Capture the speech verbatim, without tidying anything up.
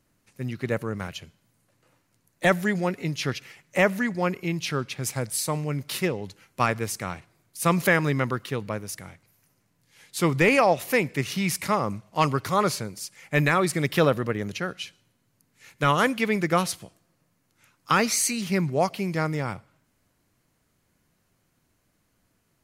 than you could ever imagine. Everyone in church, everyone in church has had someone killed by this guy, some family member killed by this guy. So they all think that he's come on reconnaissance and now he's going to kill everybody in the church. Now I'm giving the gospel. I see him walking down the aisle.